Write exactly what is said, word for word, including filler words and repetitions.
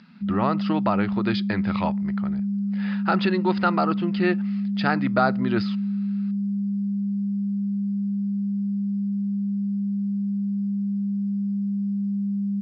برانت رو برای خودش انتخاب میکنه. همچنین گفتم براتون که چندی بعد میره